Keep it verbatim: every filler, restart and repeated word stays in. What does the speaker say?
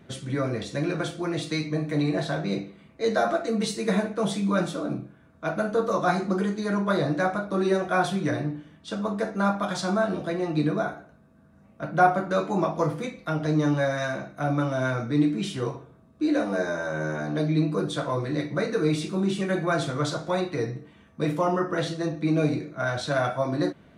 Briones. Naglabas po ng statement kanina, sabi, eh dapat imbestigahan tong si Guanzon. At ang totoo, kahit magretiro pa yan, dapat tuloy ang kaso yan sapagkat napakasama ng kanyang ginawa. At dapat daw po ma-forfeit ang kanyang uh, uh, mga benepisyo bilang uh, naglingkod sa COMELEC. By the way, si Commissioner Guanzon was appointed by former President Pinoy uh, sa COMELEC.